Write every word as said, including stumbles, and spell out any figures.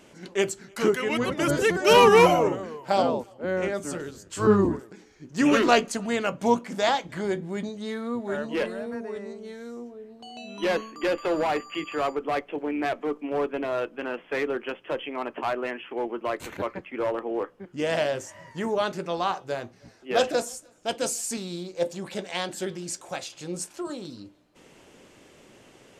It's Cooking, Cooking with, with the Mystic Guru. Guru. Health, answers, truth. You would like to win a book that good, wouldn't you? Wouldn't yes. you? Wouldn't you? Yes, yes, oh wise teacher. I would like to win that book more than a than a sailor just touching on a Thailand shore would like to fuck a two dollar whore. Yes, you want it a lot then. Yes. Let us let us see if you can answer these questions three.